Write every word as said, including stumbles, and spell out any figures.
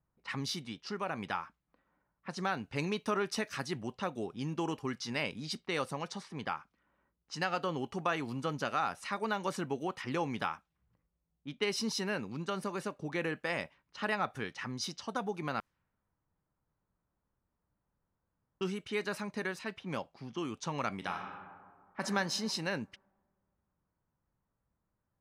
잠시 뒤 출발합니다. 하지만 백 미터를 채 가지 못하고 인도로 돌진해 이십 대 여성을 쳤습니다. 지나가던 오토바이 운전자가 사고 난 것을 보고 달려옵니다. 이때 신 씨는 운전석에서 고개를 빼 차량 앞을 잠시 쳐다보기만 합니다. 수희 피해자 상태를 살피며 구조 요청을 합니다. 하지만 신 씨는